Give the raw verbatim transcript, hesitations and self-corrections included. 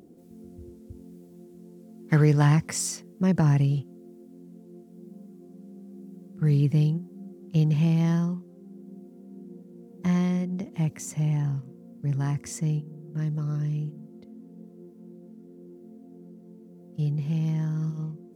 I relax my body, breathing, inhale and exhale, relaxing my mind. Inhale